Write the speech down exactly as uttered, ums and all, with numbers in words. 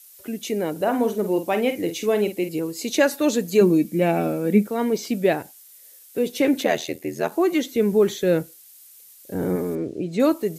включена, да, можно было понять, для чего они это делают. Сейчас тоже делают для рекламы себя. То есть чем чаще ты заходишь, тем больше э, идет